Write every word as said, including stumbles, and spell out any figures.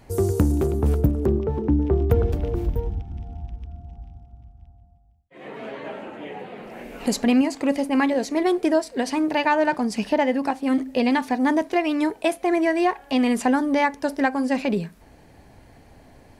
Los premios Cruces de Mayo dos mil veintidós los ha entregado la consejera de Educación, Elena Fernández Treviño, este mediodía en el Salón de Actos de la Consejería.